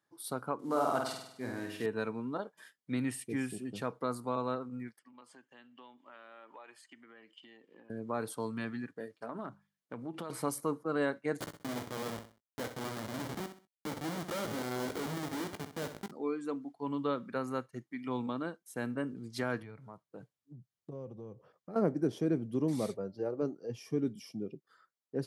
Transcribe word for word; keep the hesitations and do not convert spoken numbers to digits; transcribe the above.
Sakatlığa açık e, şeyler bunlar. Menisküs, Kesinlikle. çapraz bağların yırtılması, tendon, e, varis gibi belki e, varis olmayabilir belki ama ya bu tarz hastalıklara ya- gerçekten o yüzden bu konuda biraz daha tedbirli olmanı senden rica ediyorum hatta. Doğru doğru. Ama bir de şöyle bir durum var bence. Yani ben e, şöyle düşünüyorum. Ya